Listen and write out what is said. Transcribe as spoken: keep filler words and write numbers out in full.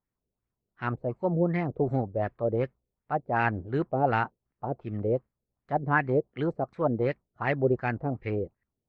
ห้ามใส่ความรุนแรงทุกรูปแบบต่อเด็กประจานหรือปาละปาถิ่มเด็กจัดหาเด็กหรือสักส่วนเด็กขายบริการทางเพศ